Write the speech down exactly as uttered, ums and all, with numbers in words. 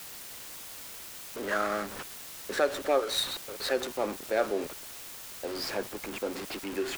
Ja, ist halt super, ist, ist halt super Werbung. Also es ist halt wirklich, man sieht die Videos